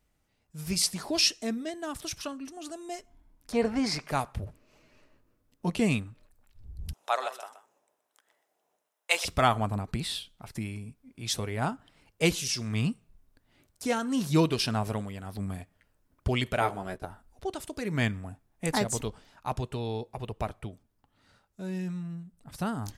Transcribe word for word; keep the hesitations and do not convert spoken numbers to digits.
Δυστυχώς εμένα αυτός ο προσανατολισμός δεν με κερδίζει κάπου. Οκ. Okay. Παρ' όλα αυτά, έχει πράγματα να πεις αυτή η ιστορία, έχει ζουμί και ανοίγει όντως ένα δρόμο για να δούμε πολύ πράγμα μετά. Οπότε αυτό περιμένουμε. Έτσι, Έτσι. Από το, από το, από το παρτού. Ε, αυτά.